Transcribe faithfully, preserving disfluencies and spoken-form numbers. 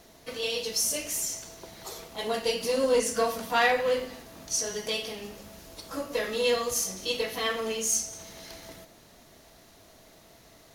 At the age of six, and what they do is go for firewood so that they can cook their meals and feed their families.